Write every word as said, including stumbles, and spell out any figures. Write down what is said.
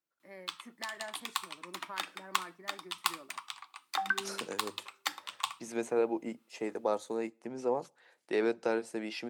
e, Türklerden seçmiyorlar. Onu partiler markiler götürüyorlar. Evet. Biz mesela bu şeyde Barcelona'ya gittiğimiz zaman devlet dairesinde bir işimiz